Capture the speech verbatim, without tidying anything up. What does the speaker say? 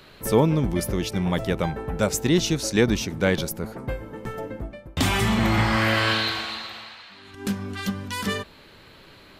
информационным выставочным макетом. До встречи в следующих дайджестах.